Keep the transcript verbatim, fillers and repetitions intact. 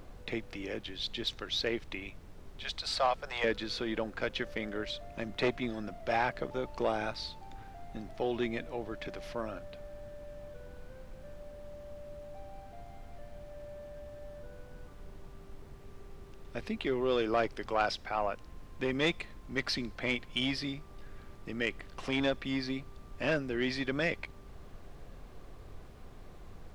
tape the edges just for safety, just to soften the edges so you don't cut your fingers. I'm taping on the back of the glass and folding it over to the front. I think you'll really like the glass palette. They make mixing paint easy, they make cleanup easy, and they're easy to make.